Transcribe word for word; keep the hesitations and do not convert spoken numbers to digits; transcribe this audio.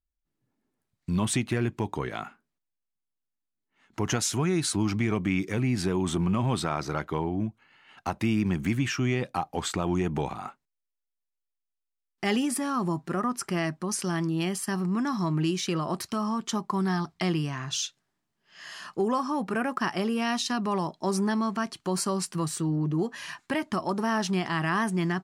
Nositeľ pokoja. Počas svojej služby robí Elízeus mnoho zázrakov a tým vyvyšuje a oslavuje Boha. Elízeovo prorocké poslanie sa v mnohom líšilo od toho, čo konal Eliáš. Úlohou proroka Eliáša bolo oznamovať posolstvo súdu, preto odvážne a rázne